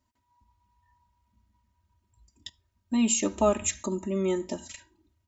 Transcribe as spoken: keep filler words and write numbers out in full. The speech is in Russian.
а еще парочку комплиментов